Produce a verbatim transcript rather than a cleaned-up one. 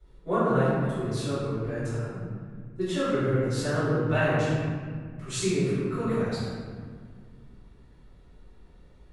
One night, between supper and bedtime, the children heard the sound of a bag shop proceeding from the cookhouse.